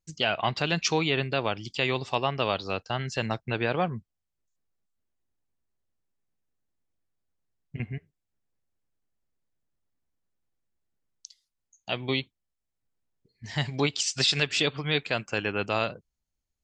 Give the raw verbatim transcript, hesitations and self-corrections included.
Ya Antalya'nın çoğu yerinde var. Likya yolu falan da var zaten. Senin aklında bir yer var mı? Hı hı. Abi bu ik- bu ikisi dışında bir şey yapılmıyor ki Antalya'da. Daha